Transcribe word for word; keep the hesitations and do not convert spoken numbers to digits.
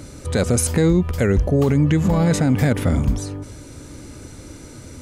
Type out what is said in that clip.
stethoscope, a recording device and headphones.